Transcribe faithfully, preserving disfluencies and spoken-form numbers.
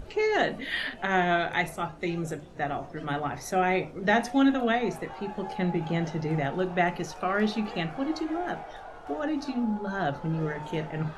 kid. Uh, I saw themes of that all through my life. So I that's one of the ways that people can begin to do that. Look back as far as you can. What did you love? What did you love when you were a kid, and